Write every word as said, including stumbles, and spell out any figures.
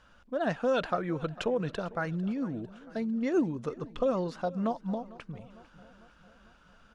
When I heard how you had torn it up, I knew, I knew that the pearls had not mocked me.